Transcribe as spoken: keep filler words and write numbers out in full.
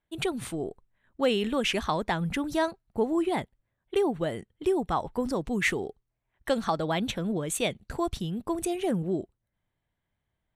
政府为落实好党中央、国务院六稳六保工作部署，更好地完成我县脱贫攻坚任务，